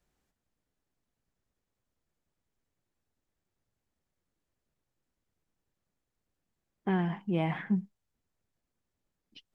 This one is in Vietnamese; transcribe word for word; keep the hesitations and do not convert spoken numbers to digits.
À dạ.